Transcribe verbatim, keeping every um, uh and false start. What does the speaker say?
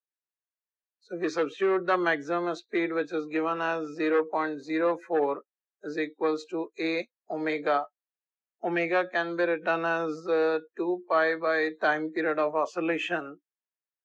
So we substitute the maximum speed, which is given as zero point zero four is equals to a omega. Omega can be written as uh, two pi by time period of oscillation.